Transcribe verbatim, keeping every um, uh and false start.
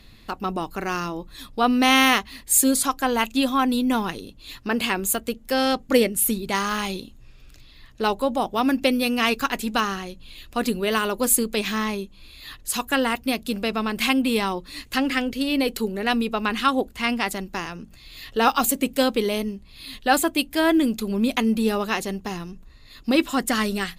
กลับมาบอกเราว่าแม่ซื้อช็อกโกแลตยี่ห้อนี้หน่อยมันแถมสติกเกอร์เปลี่ยนสีได้เราก็บอกว่ามันเป็นยังไงเขาอธิบายพอถึงเวลาเราก็ซื้อไปให้ช็อกโกแลตเนี่ยกินไปประมาณแท่งเดียวทั้งทั้งที่ในถุงนั้นมีประมาณ ห้าหก แท่งค่ะอาจารย์แปมแล้วเอาสติกเกอร์ไปเล่นแล้วสติกเกอร์หนึ่งถุงมันมีอันเดียวอะค่ะอาจารย์แปมไม่พอใจไง